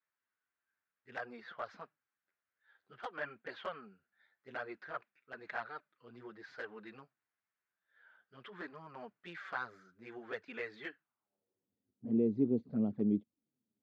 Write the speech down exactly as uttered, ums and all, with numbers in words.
de l'année soixante. Nous ne sommes pas même personne de l'année trente, l'année quarante au niveau des cerveaux de nous. Nous trouvons nous dans une phase de ouvrir les yeux. Mais les yeux restent dans la fermeture.